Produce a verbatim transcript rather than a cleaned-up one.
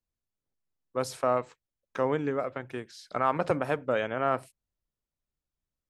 بس فكون لي بقى بانكيكس. انا عامه بحب يعني انا